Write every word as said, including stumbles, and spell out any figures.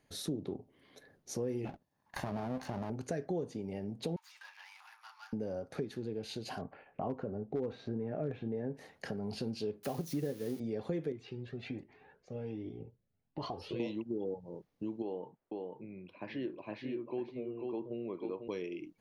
速度，所以可能可能再过几年，中级的人也会慢慢的退出这个市场，然后可能过十年、二十年，可能甚至高级的人也会被清出去，所以不好说。所以如果如果我嗯，还是还是一个沟通沟通，我觉得会